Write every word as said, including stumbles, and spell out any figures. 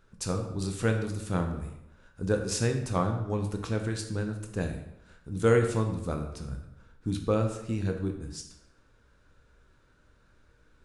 Tuh was a friend of the family, and at the same time one of the cleverest men of the day, and very fond of Valentine, whose birth he had witnessed.